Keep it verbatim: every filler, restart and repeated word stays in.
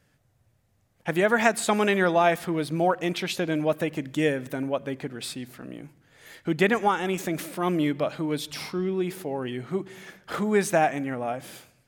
Have you ever had someone in your life who was more interested in what they could give than what they could receive from you? Who didn't want anything from you, but who was truly for you? Who, who is that in your life?